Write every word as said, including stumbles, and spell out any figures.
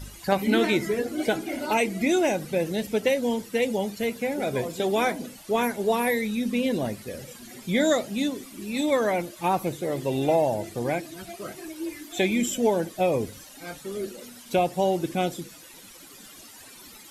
Tough noogies. So, I do have business, but they won't. They won't take care of it. So why, why, why are you being like this? You're you you are an officer of the law, correct? That's correct. So you swore an oath. Absolutely. To uphold the Constitution.